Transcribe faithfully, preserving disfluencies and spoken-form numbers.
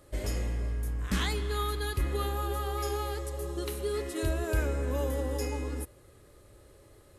I know not what the future holds.